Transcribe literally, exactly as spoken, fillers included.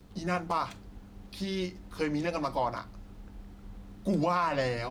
อีนั่นป่ะที่เคยมีเรื่องกันมาก่อนอ่ะกูว่าแล้ว